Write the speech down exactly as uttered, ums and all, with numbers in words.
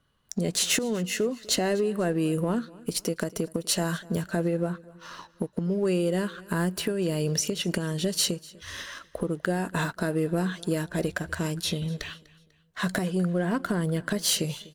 Nyakicuncu kyabihwabihwa ekiteekateeko kya nyakabeba okumuhwera atyo yayimutsya ekiganja kye kuruga aha kabeba yakareka kagyenda hakahinguraho akanya kakye